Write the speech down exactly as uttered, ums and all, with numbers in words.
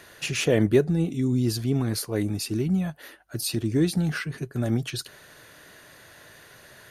защищаем бедные и уязвимые слои населения от серьезнейших экономических